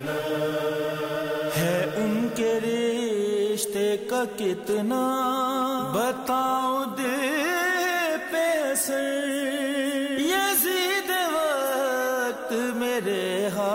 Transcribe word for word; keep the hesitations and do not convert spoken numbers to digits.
है उनके रिश्ते का कितना बताओ दे पे असर, यज़ीद वक्त मेरे हाथ